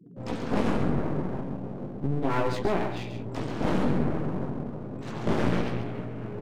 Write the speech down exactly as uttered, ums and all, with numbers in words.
Not a scratch.